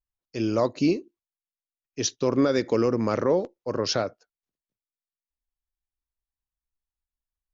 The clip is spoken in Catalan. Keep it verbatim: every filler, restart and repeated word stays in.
El loqui es torna de color marró o rosat.